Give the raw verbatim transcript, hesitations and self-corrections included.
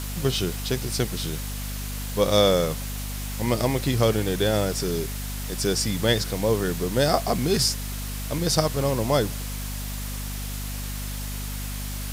Temperature. Check the temperature. But uh, I'm gonna, I'm gonna keep holding it down until until see Banks come over here. But man, I, I miss I miss hopping on the mic.